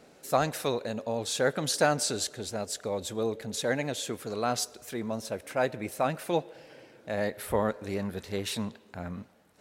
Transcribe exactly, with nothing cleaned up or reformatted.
thankful in all circumstances, because that's God's will concerning us. So for the last three months I've tried to be thankful uh, for the invitation um,